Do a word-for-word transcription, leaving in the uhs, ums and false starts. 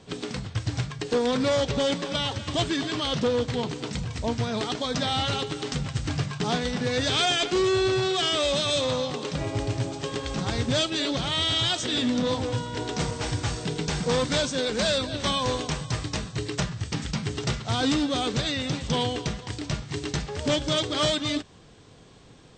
òun ló kó ńlá tó fi mímọ tó pọ̀ ọmọ ẹ̀wà kọjá ara Àyìndé yàrá dúró Àyìndé mi wá sí ìwò òbẹ́sẹ̀rẹ̀ ń kọ́ Àyùbá mi ń kọ́ gbogbo ẹgbẹ́ ó ní.